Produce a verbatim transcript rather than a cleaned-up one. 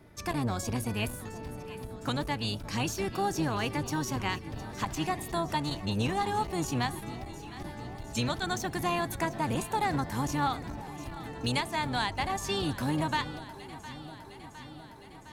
からのお知らせです。この度改修工事を終えた庁舎がはちがつとおかにリニューアルオープンします。地元の食材を使ったレストランも登場。皆さんの新しい憩いの場、